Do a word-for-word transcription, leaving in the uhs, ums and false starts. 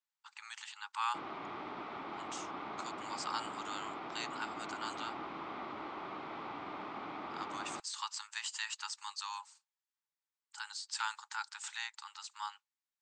mal gemütlich in der Bar und gucken was an oder reden einfach miteinander. Aber ich finde es trotzdem wichtig, dass man so seine sozialen Kontakte pflegt und dass man